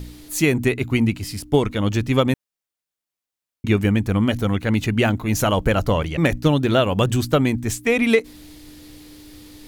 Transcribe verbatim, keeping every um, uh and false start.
e quindi che si sporcano oggettivamente, che ovviamente non mettono il camice bianco in sala operatoria, mettono della roba giustamente sterile